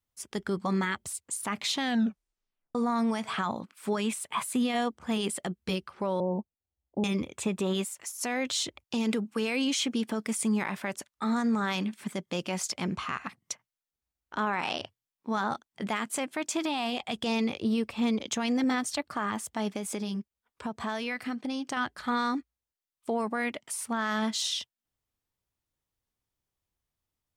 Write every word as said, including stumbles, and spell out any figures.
the Google Maps section, along with how voice S E O plays a big role in today's search and where you should be focusing your efforts online for the biggest impact. All right. Well, that's it for today. Again, you can join the masterclass by visiting propelyourcompany.com forward slash